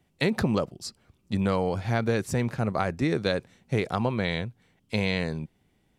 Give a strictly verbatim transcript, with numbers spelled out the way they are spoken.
income levels. You know, have that same kind of idea that, hey, I'm a man and